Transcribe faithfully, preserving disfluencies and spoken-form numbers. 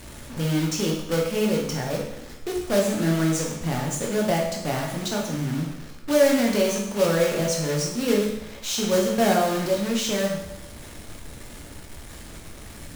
The antique, brocaded type, with pleasant memories of the past that go back to Bath and Cheltenham, where in her days of glory as hers of youth, she was a belle and did her share